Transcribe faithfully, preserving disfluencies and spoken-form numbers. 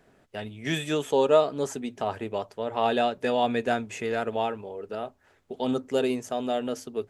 Yani yüz yıl sonra nasıl bir tahribat var? Hala devam eden bir şeyler var mı orada? Bu anıtlara insanlar nasıl bakıyor?